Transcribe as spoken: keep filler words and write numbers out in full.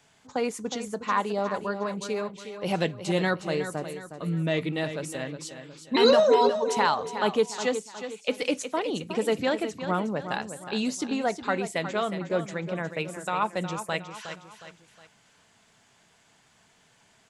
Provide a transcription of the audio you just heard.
place, which is the patio that we're going to. They have a dinner place that's magnificent, and the whole hotel. Like it's just, it's it's funny because I feel like it's grown with us. It used to be like Party Central, and we'd go drinking our faces off and just like